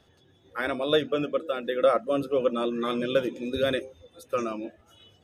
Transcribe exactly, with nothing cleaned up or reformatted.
ఆయన మళ్ళీ ఇబ్బంది పడతా అంటే కూడా అడ్వాన్స్గా ఒక నాలుగు నాలుగు నెలలది ముందుగానే ఇస్తున్నాము.